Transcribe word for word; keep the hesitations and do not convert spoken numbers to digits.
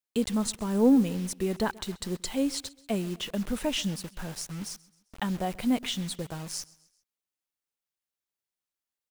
It must by all means be adapted to the taste, age, and professions of persons, and their connections with us.